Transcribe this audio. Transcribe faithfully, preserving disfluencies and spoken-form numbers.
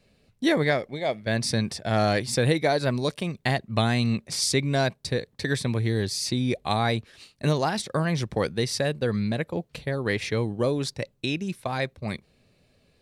Yeah, we got we got Vincent. Uh, he said, "Hey guys, I'm looking at buying Cigna. T- ticker symbol here is C I. In the last earnings report, they said their medical care ratio rose to eighty-five point